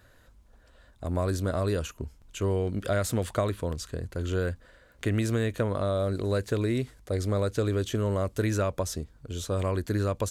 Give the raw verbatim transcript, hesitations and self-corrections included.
A mali sme Aliašku, čo, a ja som bol v Kalifornskej, takže keď my sme niekam leteli, tak sme leteli väčšinou na tri zápasy, že sa hrali tri zápasy